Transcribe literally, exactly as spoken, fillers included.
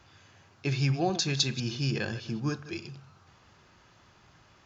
If he wanted to be here, he would be.